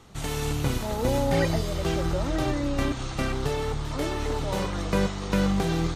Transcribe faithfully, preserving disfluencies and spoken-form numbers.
Oh, ayan na siya guys. Ayan siya guys.